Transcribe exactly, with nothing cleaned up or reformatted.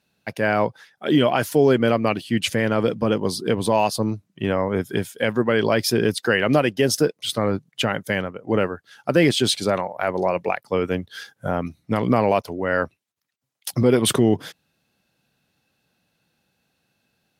out. You know, I fully admit I'm not a huge fan of it, but it was it was awesome. You know, if if everybody likes it, it's great. I'm not against it, just not a giant fan of it. Whatever. I think it's just because I don't have a lot of black clothing, um, not not a lot to wear. But it was cool.